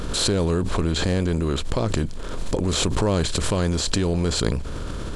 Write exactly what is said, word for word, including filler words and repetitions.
sailor put his hand into his pocket, but was surprised to find the steel missing.